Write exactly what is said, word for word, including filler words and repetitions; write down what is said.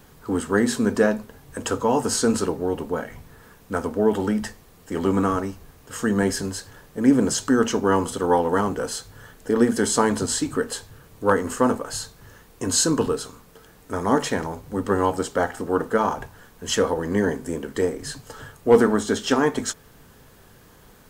who was raised from the dead and took all the sins of the world away. Now the world elite, the Illuminati, the Freemasons, and even the spiritual realms that are all around us, they leave their signs and secrets right in front of us, in symbolism. And on our channel, we bring all this back to the Word of God and show how we're nearing the end of days. Well, there was this giant ex